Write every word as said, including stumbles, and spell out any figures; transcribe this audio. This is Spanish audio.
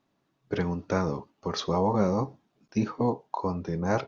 Preguntado por su abogado, dijo condenar